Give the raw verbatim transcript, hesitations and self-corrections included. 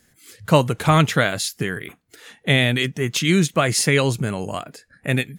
called the contrast theory. And it, it's used by salesmen a lot. And it